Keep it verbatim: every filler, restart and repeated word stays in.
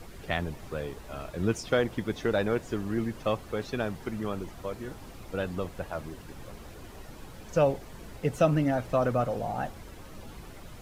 canon play? Uh, and let's try and keep it short. I know it's a really tough question. I'm putting you on the spot here, but I'd love to have you. So it's something I've thought about a lot.